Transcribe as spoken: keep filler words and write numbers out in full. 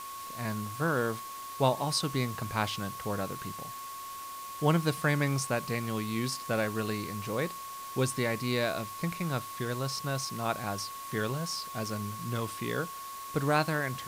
and verve, while also being compassionate toward other people. One of the framings that Daniel used that I really enjoyed was the idea of thinking of fearlessness not as fearless, as in no fear, but rather in